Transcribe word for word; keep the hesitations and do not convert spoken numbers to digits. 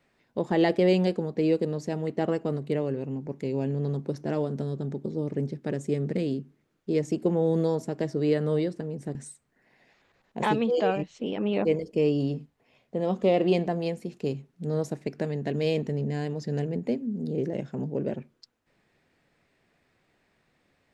Ojalá que venga y como te digo, que no sea muy tarde cuando quiera volver, ¿no? Porque igual uno no puede estar aguantando tampoco esos berrinches para siempre y, y así como uno saca de su vida novios, también sacas. Así que Amistades, sí, amiga. tienes que ir, tenemos que ver bien también si es que no nos afecta mentalmente ni nada emocionalmente y ahí la dejamos volver.